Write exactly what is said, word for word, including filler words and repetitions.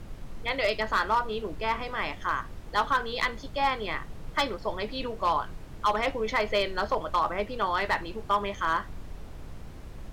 งั้นเดี๋ยวเอกสารรอบนี้หนูแก้ให้ใหม่ค่ะแล้วคราวนี้อันที่แก้เนี่ยให้หนูส่งให้พี่ดูก่อนเอาไปให้คุณวิชัยเซ็นแล้วส่งมาต่อไปให้พี่น้อยแบบนี้ถูกต้องไหมคะ